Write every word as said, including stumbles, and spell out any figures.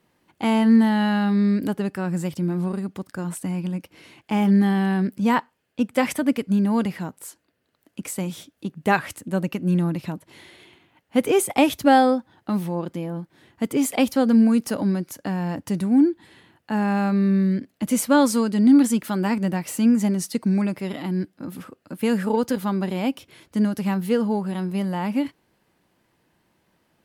En um, dat heb ik al gezegd in mijn vorige podcast eigenlijk. En uh, ja, ik dacht dat ik het niet nodig had. Ik zeg, ik dacht dat ik het niet nodig had. Het is echt wel een voordeel. Het is echt wel de moeite om het uh, te doen. Um, het is wel zo, de nummers die ik vandaag de dag zing zijn een stuk moeilijker en veel groter van bereik. De noten gaan veel hoger en veel lager.